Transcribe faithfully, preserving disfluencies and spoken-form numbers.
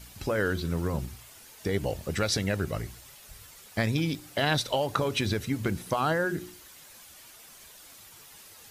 players in the room, Daboll, addressing everybody. And he asked all coaches, if you've been fired,